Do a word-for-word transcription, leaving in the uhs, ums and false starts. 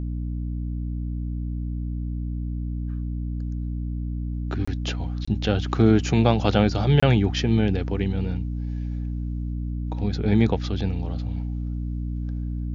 그쵸. 진짜 그 중간 과정에서 한 명이 욕심을 내버리면은 거기서 의미가 없어지는 거라서.